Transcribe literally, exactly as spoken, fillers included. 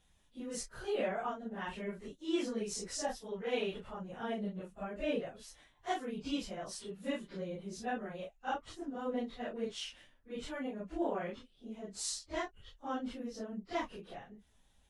He was clear on the matter of the easily successful raid upon the island of Barbados. Every detail stood vividly in his memory, up to the moment at which, returning aboard, he had stepped onto his own deck again.